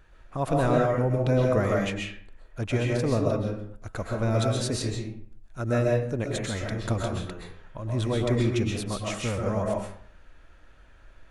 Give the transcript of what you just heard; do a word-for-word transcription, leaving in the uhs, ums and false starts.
Half an hour at Normandale Grange, a journey to London, a couple of hours in the city, and then the next train to the continent, on his way to regions much further off.